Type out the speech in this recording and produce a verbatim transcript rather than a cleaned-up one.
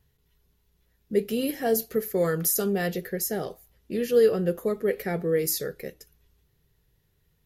McGee has performed some magic herself, usually on the corporate cabaret circuit.